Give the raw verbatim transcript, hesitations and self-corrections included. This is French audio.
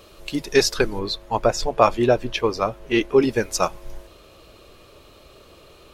quitte Estremoz en passant par Villaviciosa et Olivenza.